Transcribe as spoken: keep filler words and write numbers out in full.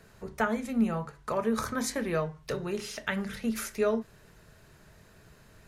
o dau finiog goruwch naturiol, dywyll, anghreifftiol,